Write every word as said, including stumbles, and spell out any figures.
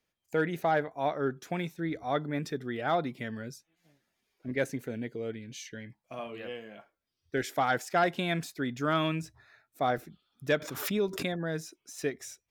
thirty-five or twenty-three augmented reality cameras. I'm guessing for the Nickelodeon stream. Oh, yeah, yeah. yeah. There's five sky cams, three drones, five depth of field cameras, six